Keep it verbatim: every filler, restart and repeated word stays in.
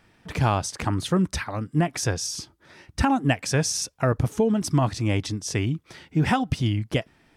Podcast comes from Talent Nexus. Talent Nexus are a performance marketing agency who help you get